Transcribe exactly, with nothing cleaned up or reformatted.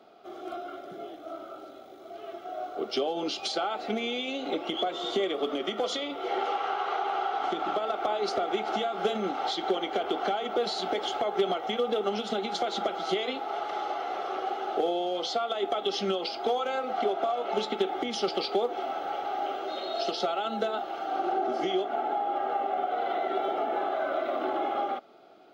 Ο Jones ψάχνει, εκεί υπάρχει χέρι, έχω την εντύπωση. Και την μπάλα πάει στα δίκτυα, δεν σηκώνει κάτι ο Κάιπερς. Οι παίκτες του ΠΑΟΚ διαμαρτύρονται. Νομίζω ότι στην αρχή της φάσης υπάρχει χέρι. Ο Σάλαϊ πάντως είναι ο σκόρερ και ο ΠΑΟΚ βρίσκεται πίσω στο σκορ. Στο σαράντα δύο.